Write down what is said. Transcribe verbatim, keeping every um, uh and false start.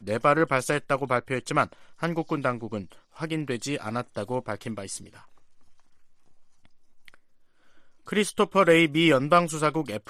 네 발을 발사했다고 발표했지만 한국군 당국은 확인되지 않았다고 밝힌 바 있습니다. 크리스토퍼 레이 미 연방수사국